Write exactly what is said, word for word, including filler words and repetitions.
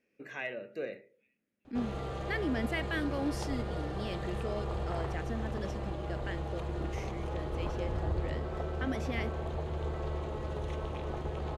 开了，对。嗯，那你们在办公室里面，比如说呃，假设他真的是同一个办公区的这些同仁，他们现在